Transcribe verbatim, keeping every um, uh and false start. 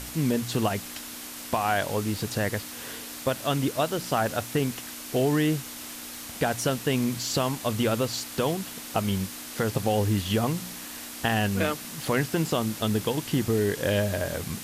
meant to like buy all these attackers. But on the other side, I think Ori got something some of the others don't. I mean, first of all, he's young. And yeah. for instance, on, on the goalkeeper, um,